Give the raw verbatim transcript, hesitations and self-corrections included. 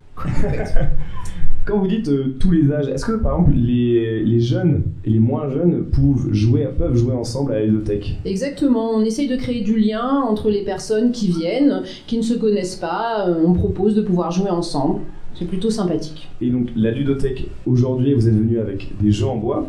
Quand vous dites euh, tous les âges, est-ce que par exemple les, les jeunes et les moins jeunes peuvent jouer, peuvent jouer ensemble à la ludothèque ? Exactement, on essaye de créer du lien entre les personnes qui viennent, qui ne se connaissent pas, euh, on propose de pouvoir jouer ensemble, c'est plutôt sympathique. Et donc la ludothèque, aujourd'hui vous êtes venu avec des jeux en bois,